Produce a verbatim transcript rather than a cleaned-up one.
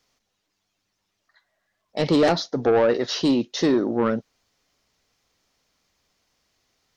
And he asked the boy if he, too, were in